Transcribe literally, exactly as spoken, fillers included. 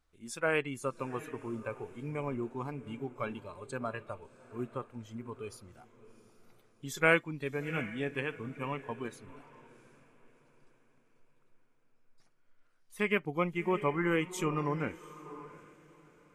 이스라엘이 있었던 것으로 보인다고 익명을 요구한 미국 관리가 어제 말했다고 로이터 통신이 보도했습니다. 이스라엘 군 대변인은 이에 대해 논평을 거부했습니다. 세계보건기구 더블유에이치오는 오늘